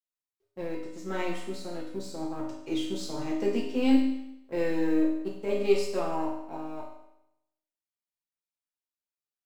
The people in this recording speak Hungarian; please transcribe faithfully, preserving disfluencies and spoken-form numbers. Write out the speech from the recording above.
tehát ez május huszonöt, huszonhat és huszonhetedikén. Itt egyrészt a, a